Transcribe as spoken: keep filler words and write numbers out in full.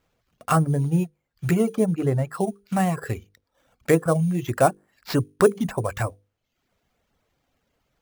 आं नोंनि बे गेम गेलेनायखौ नायाखै। बेकग्राउन्ड मिउजिकआ जोबोद गिथाव बाथाव।